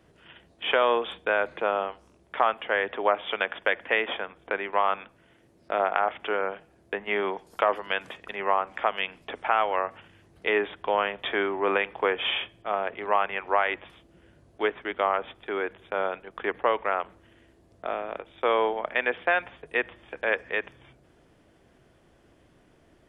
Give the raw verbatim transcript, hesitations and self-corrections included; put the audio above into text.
shows that, uh, contrary to Western expectations, that Iran, uh, after the new government in Iran coming to power, is going to relinquish uh, Iranian rights with regards to its uh, nuclear program. Uh, so, in a sense, it's uh, it's